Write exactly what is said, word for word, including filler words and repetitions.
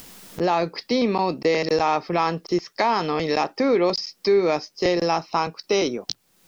Laŭ kutimo de la franciskanoj la turo situas ĉe la sanktejo.